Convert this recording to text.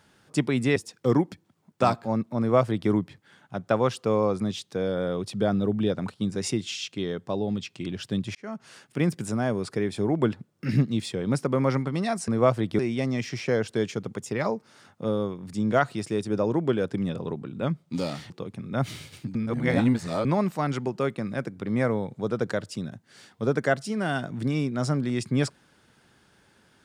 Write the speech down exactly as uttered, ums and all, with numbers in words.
Типа идея есть рупь. Так. Он, он и в Африке рупь. От того, что, значит, у тебя на рубле там какие-нибудь засечечки, поломочки или что-нибудь еще, в принципе, цена его, скорее всего, рубль, и все. И мы с тобой можем поменяться. И в Африке я не ощущаю, что я что-то потерял э, в деньгах, если я тебе дал рубль, а ты мне дал рубль, да? Да. Токен, да? Non-fungible токен — это, к примеру, вот эта картина. Вот эта картина, в ней, на самом деле, есть несколько...